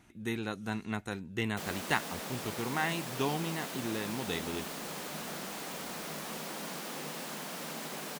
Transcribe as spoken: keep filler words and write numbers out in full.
della denatalità, al punto che ormai domina il modello del